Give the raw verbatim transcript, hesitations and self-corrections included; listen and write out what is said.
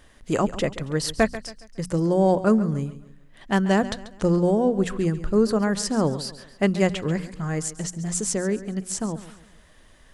The object of respect is the law only, and that the law which we impose on ourselves and yet recognize as necessary in itself.